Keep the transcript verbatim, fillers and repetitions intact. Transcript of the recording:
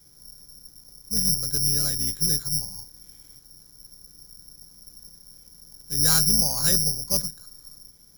ไม่เห็นมันจะมีอะไรดีขึ้นเลยครับหมอแต่ยาที่หมอให้ผมก็